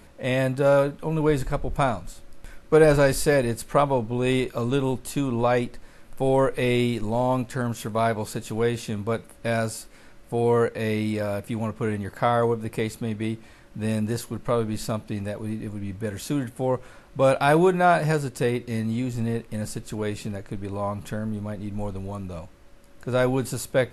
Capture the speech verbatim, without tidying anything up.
and uh, only weighs a couple pounds. But as I said, it's probably a little too light for a long-term survival situation. But as for a, uh, if you want to put it in your car, whatever the case may be, then this would probably be something that would, it would be better suited for. But I would not hesitate in using it in a situation that could be long-term. You might need more than one though, because I would suspect